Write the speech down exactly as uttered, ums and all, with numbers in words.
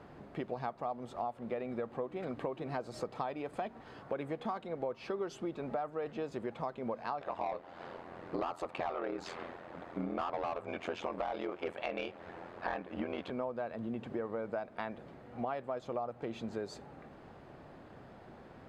People have problems often getting their protein, and protein has a satiety effect. But if you're talking about sugar-sweetened beverages, if you're talking about alcohol, lots of calories, not a lot of nutritional value, if any, and you need to know that, and you need to be aware of that. And my advice to a lot of patients is,